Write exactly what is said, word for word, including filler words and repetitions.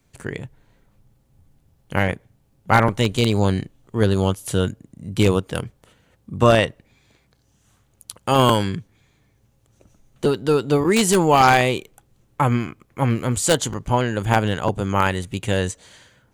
Korea. Alright. I don't think anyone really wants to deal with them. But um the the the reason why I'm I'm I'm such a proponent of having an open mind is because